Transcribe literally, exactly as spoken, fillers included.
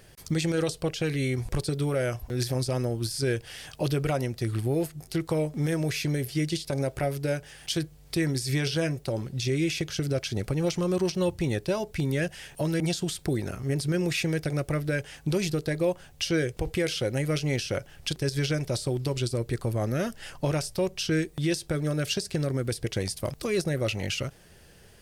Myśmy rozpoczęli procedurę związaną z odebraniem tych lwów, tylko my musimy wiedzieć tak naprawdę, czy tym zwierzętom dzieje się krzywda, czy nie, ponieważ mamy różne opinie. Te opinie, one nie są spójne, więc my musimy tak naprawdę dojść do tego, czy po pierwsze, najważniejsze, czy te zwierzęta są dobrze zaopiekowane oraz to, czy jest spełnione wszystkie normy bezpieczeństwa. To jest najważniejsze.